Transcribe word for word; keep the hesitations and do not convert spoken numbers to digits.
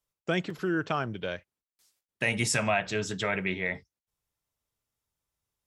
Thank you for your time today. Thank you so much. It was a joy to be here.